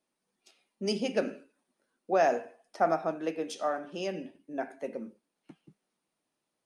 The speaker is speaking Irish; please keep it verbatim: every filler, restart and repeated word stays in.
Ní thuigim. Well, tá mé chun ligint orm féin nach dtuigim.